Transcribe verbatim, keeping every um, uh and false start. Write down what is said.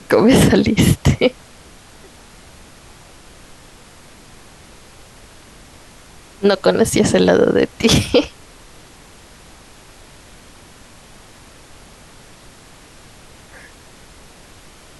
¿Cómo me saliste? No conocía ese lado de ti.